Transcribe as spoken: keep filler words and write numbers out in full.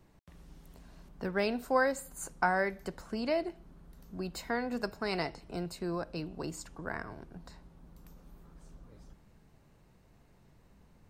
The rainforests are depleted. We turned the planet into a waste ground.